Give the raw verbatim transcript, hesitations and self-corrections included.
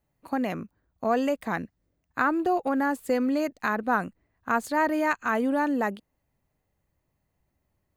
ᱠᱷᱚᱱᱮᱢ ᱚᱞ ᱞᱮᱠᱷᱟᱱ ᱟᱢᱫᱚ ᱚᱱᱟ ᱥᱮᱢᱞᱮᱫ ᱟᱨᱵᱟᱝ ᱟᱥᱲᱟ ᱨᱮᱭᱟᱜ ᱟᱹᱭᱩᱨᱟᱱ ᱞᱟᱹᱜᱤᱫ